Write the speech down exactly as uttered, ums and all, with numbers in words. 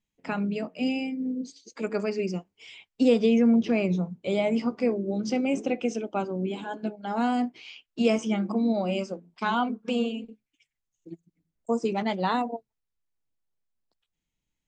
cambio en, creo que fue Suiza. Y ella hizo mucho eso. Ella dijo que hubo un semestre que se lo pasó viajando en una van y hacían como eso, camping, o se iban al lago.